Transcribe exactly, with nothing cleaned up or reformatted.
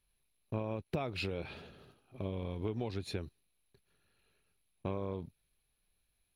Также вы можете